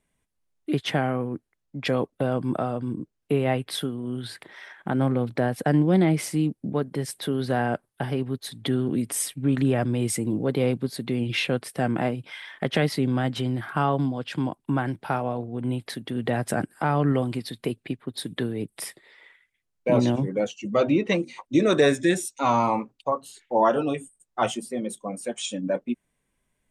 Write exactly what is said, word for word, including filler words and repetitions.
H R job, um, um, A I tools and all of that. And when I see what these tools are, are able to do, it's really amazing what they're able to do in short time. I, I try to imagine how much mo manpower we would need to do that and how long it would take people to do it. That's you know? true. That's true. But do you think, do you know, there's this um thought, or I don't know if I should say misconception that people